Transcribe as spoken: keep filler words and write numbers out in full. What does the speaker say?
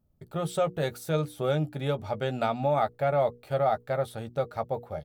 Microsoft Excel ସ୍ୱୟଂକ୍ରିୟ ଭାବେ ନାମ ଆକାର ଅକ୍ଷର ଆକାର ସହିତ ଖାପ ଖୁଆଏ ।